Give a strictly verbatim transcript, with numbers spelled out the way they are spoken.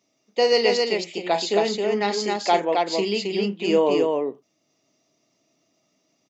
de l'esterificació entre un àcid carboxílic i un tiol.